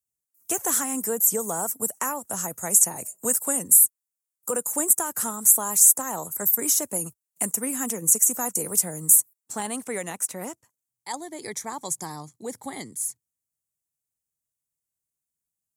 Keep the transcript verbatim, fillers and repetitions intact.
Get the high-end goods you'll love without the high price tag with Quince. Go to quince.com slash style for free shipping and three sixty-five day returns. Planning for your next trip? Elevate your travel style with Quince.